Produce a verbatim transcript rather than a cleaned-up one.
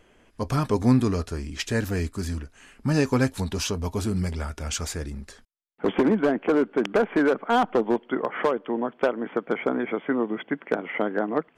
A pápa gondolatai és tervei közül melyek a legfontosabbak az ön meglátása szerint? Most mindenek előtt egy beszédet átadott ő a sajtónak természetesen és a szinodos titkárságának,